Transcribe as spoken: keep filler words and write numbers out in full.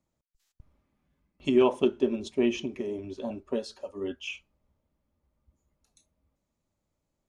He offered demonstration games and press coverage.